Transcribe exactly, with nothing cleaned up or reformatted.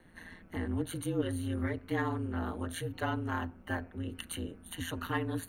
And what you do is you write down uh, what you've done that, that week to, to show kindness